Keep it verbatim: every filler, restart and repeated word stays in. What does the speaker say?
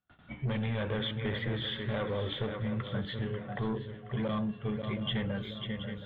Many other species have also been considered to belong to the genus.